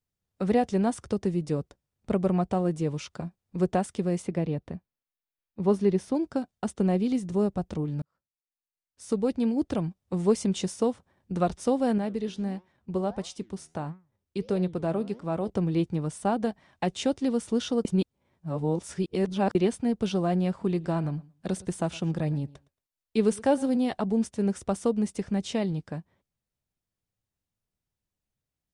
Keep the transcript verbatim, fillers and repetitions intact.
Вряд ли нас кто-то ведет, пробормотала девушка, вытаскивая сигареты. Возле рисунка остановились двое патрульных. Субботним утром в восемь часов Дворцовая набережная была почти пуста, и Тоня по дороге к воротам летнего сада отчетливо слышала интересные пожелания хулиганам, расписавшим гранит, и высказывания об умственных способностях начальника,